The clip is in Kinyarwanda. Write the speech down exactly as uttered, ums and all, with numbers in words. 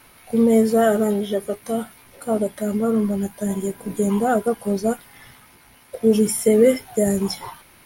kumeza arangije afata kagatambaro mbona atangiye kugenda agakoza kubisebe byanjye